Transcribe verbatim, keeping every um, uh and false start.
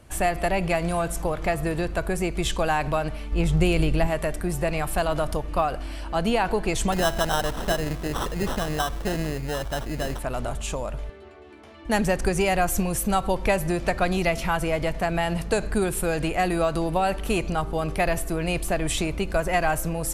Szerte reggel nyolckor kezdődött a középiskolákban, és délig lehetett küzdeni a feladatokkal. A diákok és magyar tanárok viszonylag könnyű volt az idei feladatsor. Nemzetközi Erasmus napok kezdődtek a Nyíregyházi Egyetemen. Több külföldi előadóval két napon keresztül népszerűsítik az Erasmus